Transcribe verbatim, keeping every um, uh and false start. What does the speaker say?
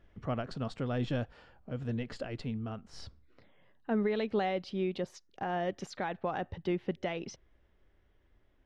products in Australasia over the next eighteen months. I'm really glad you just uh, described what a P D U F A date